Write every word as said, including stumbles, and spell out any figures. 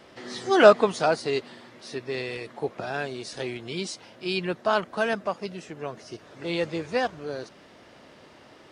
Voilà, comme ça, c'est c'est des copains, ils se réunissent et ils ne parlent qu'à l'imparfait du subjonctif. Et il y a des verbes